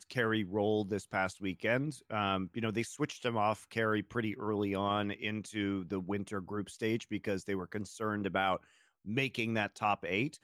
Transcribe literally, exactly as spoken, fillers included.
carry role this past weekend. Um, you know, they switched him off carry pretty early on into the winter group stage because they were concerned about making that top eight.